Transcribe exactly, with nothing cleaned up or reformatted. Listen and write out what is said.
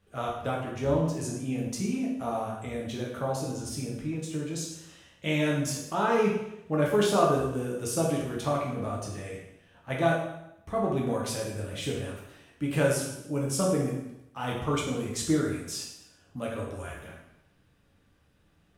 Uh, Doctor Jones is an E N T, uh, and Jeanette Carlson is a C N P in Sturgis. And I, when I first saw the, the, the subject we were talking about today, I got probably more excited than I should have, because when it's something that I personally experience, I'm like, oh boy, I've got